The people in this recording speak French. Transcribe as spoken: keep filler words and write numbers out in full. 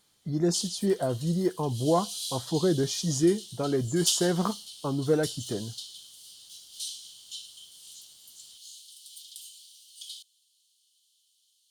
Il est situé à Villiers-en-Bois, en forêt de Chizé, dans les Deux-Sèvres, en Nouvelle-Aquitaine.